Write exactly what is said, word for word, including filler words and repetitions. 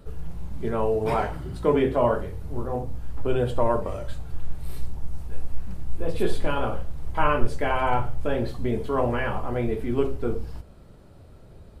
You know, like it's going to be a Target. We're going to put in a Starbucks. That's just kind of pie in the sky things being thrown out. I mean, if you look at the